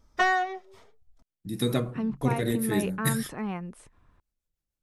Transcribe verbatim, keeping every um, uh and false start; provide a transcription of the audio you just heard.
De tanta I'm porcaria que fez, quieting my né? aunt's ants.